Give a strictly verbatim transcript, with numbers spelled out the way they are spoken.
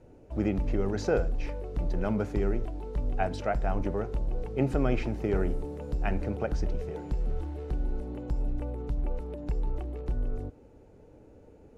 within pure research into number theory, abstract algebra, information theory, and complexity theory.